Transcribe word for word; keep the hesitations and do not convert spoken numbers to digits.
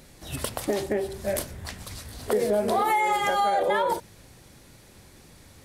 Ôi, đâu